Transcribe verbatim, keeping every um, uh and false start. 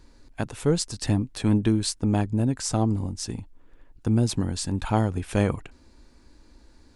At the first attempt to induce the magnetic somnolency, the mesmerist entirely failed.